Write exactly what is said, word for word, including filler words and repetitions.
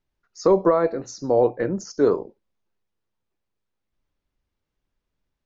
So bright and small and still.